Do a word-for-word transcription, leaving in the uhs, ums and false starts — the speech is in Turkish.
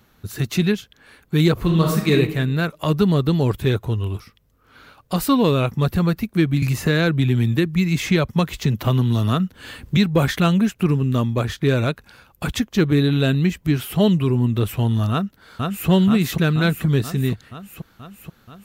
seçilir ve yapılması gerekenler adım adım ortaya konulur. Asıl olarak matematik ve bilgisayar biliminde bir işi yapmak için tanımlanan bir başlangıç durumundan başlayarak açıkça belirlenmiş bir son durumunda sonlanan sonlu işlemler kümesini